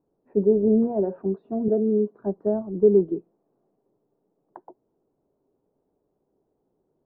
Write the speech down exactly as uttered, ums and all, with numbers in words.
fut désigné à la fonction d'administrateur délégué.